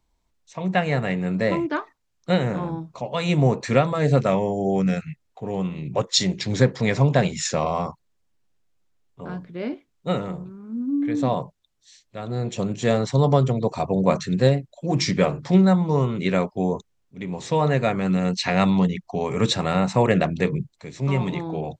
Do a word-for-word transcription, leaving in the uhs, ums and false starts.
성당이 하나 있는데, 성당? 응, 응, 어, 거의 뭐 드라마에서 나오는 그런 멋진 중세풍의 성당이 있어. 아, 어, 그래? 응, 응. 음, 그래서 나는 전주에 한 서너 번 정도 가본 것 같은데, 그 주변, 풍남문이라고, 우리 뭐 수원에 가면은 장안문 있고, 이렇잖아. 서울엔 남대문, 그 어, 숭례문 어, 있고.